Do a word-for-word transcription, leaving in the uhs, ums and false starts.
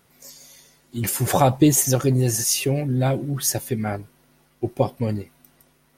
Il faut frapper ces organisations là où ça fait mal: au porte-monnaie.